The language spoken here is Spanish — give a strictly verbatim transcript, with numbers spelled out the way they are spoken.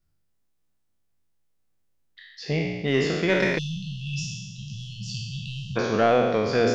Sí, y eso fíjate que es apresurado, entonces